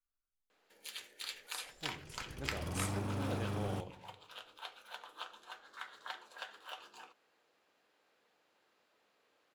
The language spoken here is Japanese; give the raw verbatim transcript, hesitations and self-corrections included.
そうなんですね。なんか最近はでも、